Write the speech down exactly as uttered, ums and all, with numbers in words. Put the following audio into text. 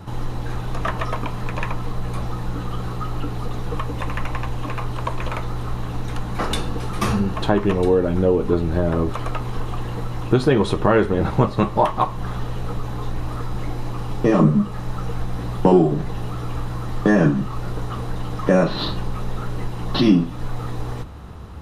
I'm typing a word I know it doesn't have. This thing will surprise me once in a while. M O N S T